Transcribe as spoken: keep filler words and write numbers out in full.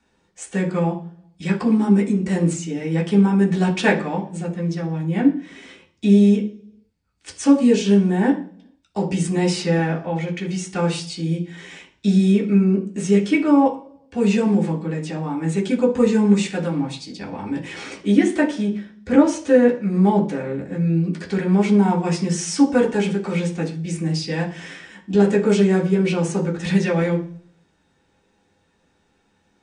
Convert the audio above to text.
z tego, jaką mamy intencję, jakie mamy dlaczego za tym działaniem i w co wierzymy o biznesie, o rzeczywistości i z jakiego poziomu w ogóle działamy, z jakiego poziomu świadomości działamy. I jest taki prosty model, który można właśnie super też wykorzystać w biznesie, dlatego że ja wiem, że osoby, które działają